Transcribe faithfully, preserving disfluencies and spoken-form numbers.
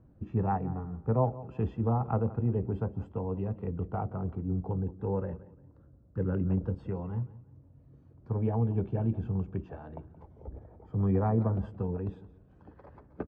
dici Rayman, però se si va ad aprire questa custodia, che è dotata anche di un connettore per l'alimentazione, troviamo degli occhiali che sono speciali. Sono i Ray-Ban Stories,